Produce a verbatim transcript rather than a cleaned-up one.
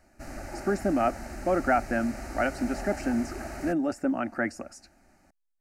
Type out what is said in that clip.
Spruce them up, photograph them, write up some descriptions, and then list them on Craigslist.